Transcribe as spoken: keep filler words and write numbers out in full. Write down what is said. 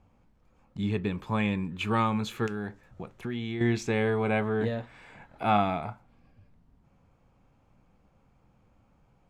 you had been playing drums for, what, three years there or whatever. Yeah. Uh,